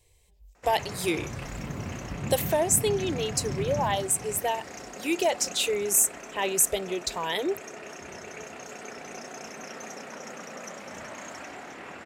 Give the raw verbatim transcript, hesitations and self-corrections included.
but you. The first thing you need to realize is that you get to choose how you spend your time.